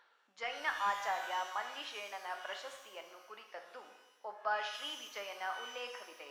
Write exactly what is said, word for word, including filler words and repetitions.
ಜೈನ ಆಚಾರ್ಯ ಮಲ್ಲಿಷೇಣನ ಪ್ರಶಸ್ತಿಯನ್ನು ಕುರಿತದ್ದು ಒಬ್ಬ ಶ್ರೀ ವಿಜಯನ ಉಲ್ಲೇಖವಿದೆ.